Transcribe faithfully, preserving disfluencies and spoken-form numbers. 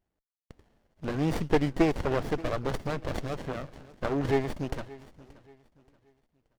La municipalité est traversée par la Bosna et par Slavia, la Uželjeznica.